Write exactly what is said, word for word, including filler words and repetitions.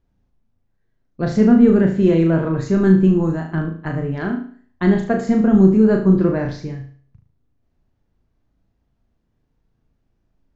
La seva biografia i la relació mantinguda amb Adrià han estat sempre motiu de controvèrsia.